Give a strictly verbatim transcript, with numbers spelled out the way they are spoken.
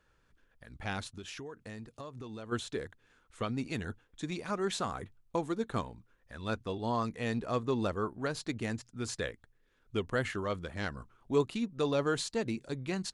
and pass the short end of the lever stick from the inner to the outer side over the comb, and let the long end of the lever rest against the stake. The pressure of the hammer will keep the lever steady against